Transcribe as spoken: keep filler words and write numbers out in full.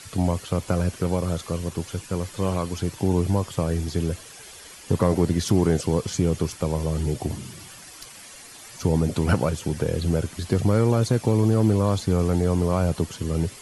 maksaa tällä hetkellä varhaiskasvatuksesta sellaista rahaa, kun siitä kuuluisi maksaa ihmisille, joka on kuitenkin suurin su- sijoitus tavallaan niin kuin Suomen tulevaisuuteen esimerkiksi. Jos mä oon jollain sekoillut niin omilla asioilla, niin omilla ajatuksilla, niin